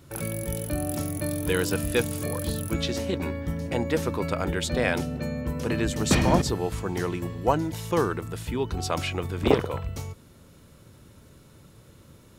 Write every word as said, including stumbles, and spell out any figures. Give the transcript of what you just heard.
There is a fifth force, which is hidden and difficult to understand, but it is responsible for nearly one-third of the fuel consumption of the vehicle.